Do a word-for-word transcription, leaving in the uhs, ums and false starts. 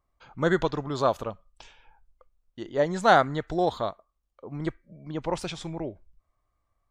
Мэби подрублю завтра. Я, я не знаю, мне плохо. Мне, мне просто сейчас умру.